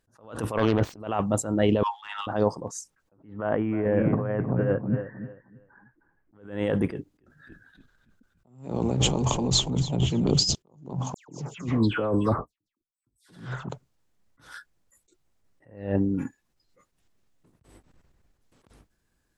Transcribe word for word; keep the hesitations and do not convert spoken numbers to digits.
فوقت فراغي بس بلعب مثلا اي لعبه اونلاين ولا حاجه وخلاص، مفيش بقى اي هوايات بدنيه قد كده. آه والله ان شاء الله خلص ونرجع الجيم بس ان شاء الله خلص. ان شاء الله. أم،